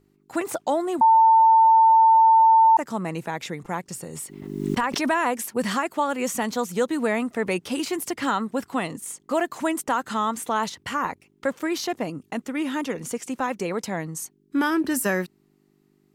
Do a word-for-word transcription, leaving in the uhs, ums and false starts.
Quince only ethical manufacturing practices. Pack your bags with high-quality essentials you'll be wearing for vacations to come with Quince. Go to quince.com slash pack for free shipping and three sixty-five day returns. Mom deserves